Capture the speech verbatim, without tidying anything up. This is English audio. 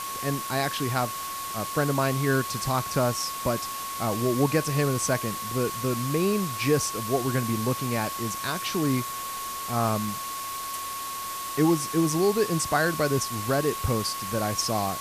and I actually have a friend of mine here to talk to us, but uh, we'll, we'll get to him in a second. The, the main gist of what we're going to be looking at is actually, um, it was, it was a little bit inspired by this Reddit post that I saw,